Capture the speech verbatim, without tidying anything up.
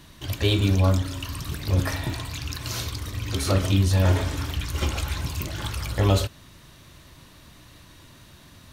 A baby one. Look. Looks like he's, uh, here must